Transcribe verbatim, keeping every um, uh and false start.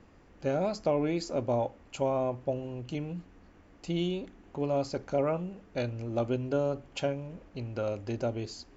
There Are stories about Chua Phung Kim T Kulasekaram and Lavender Chang in The Database